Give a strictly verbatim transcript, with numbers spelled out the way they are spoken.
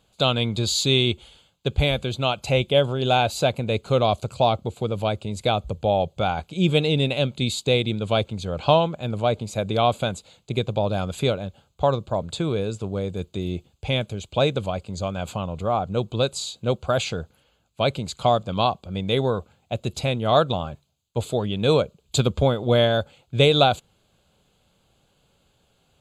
stunning to see the Panthers not take every last second they could off the clock before the Vikings got the ball back. Even in an empty stadium, the Vikings are at home, and the Vikings had the offense to get the ball down the field. And part of the problem, too, is the way that the Panthers played the Vikings on that final drive. No blitz, no pressure. Vikings carved them up. I mean, they were at the ten-yard line before you knew it, to the point where they left